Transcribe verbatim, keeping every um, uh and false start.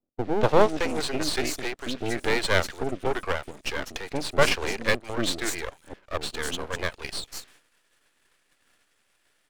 The whole thing was in the city papers a few days after with a photograph of Jeff taken specially at Ed Moore's studio, upstairs over Netley's.